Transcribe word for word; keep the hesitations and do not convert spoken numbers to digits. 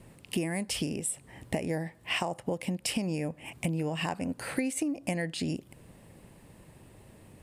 guarantees that your health will continue and you will have increasing energy